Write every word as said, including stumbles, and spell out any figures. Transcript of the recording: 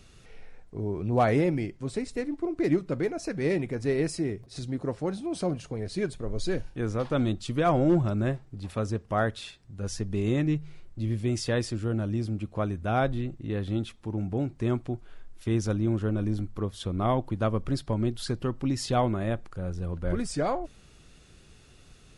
no A M, você esteve por um período também na C B N, quer dizer, esse, esses microfones não são desconhecidos para você? Exatamente, tive a honra, né, de fazer parte da C B N, de vivenciar esse jornalismo de qualidade, e a gente por um bom tempo fez ali um jornalismo profissional, cuidava principalmente do setor policial na época, Zé Roberto. Policial?